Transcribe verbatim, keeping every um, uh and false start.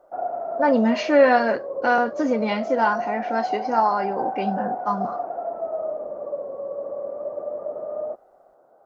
那你们是呃自己联系的，还是说学校有给你们帮忙？